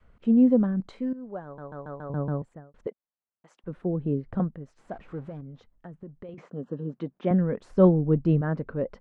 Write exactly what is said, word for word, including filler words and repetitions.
She knew the man too well herself that just before he had compassed such revenge as the baseness of his degenerate soul would deem adequate.